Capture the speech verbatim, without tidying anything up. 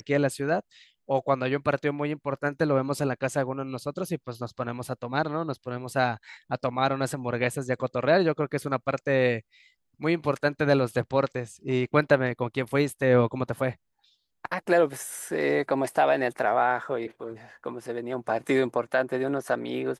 aquí a la ciudad, o cuando hay un partido muy importante lo vemos en la casa de alguno de nosotros y pues nos ponemos a tomar, ¿no? Nos ponemos a, a tomar unas hamburguesas y a cotorrear. Yo creo que es una parte muy importante de los deportes. Y cuéntame con quién fuiste o cómo te fue. Ah, claro, pues eh, como estaba en el trabajo y pues como se venía un partido importante de unos amigos,